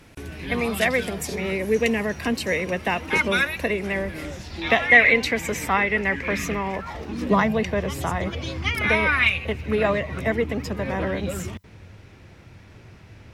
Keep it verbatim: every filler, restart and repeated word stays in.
It means everything to me. We would never have a country without people putting their their interests aside and their personal livelihood aside. They, it, we owe it, everything to the veterans.